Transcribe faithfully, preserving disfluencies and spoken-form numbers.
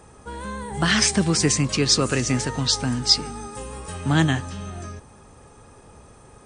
Basta você sentir sua presença constante. Mana.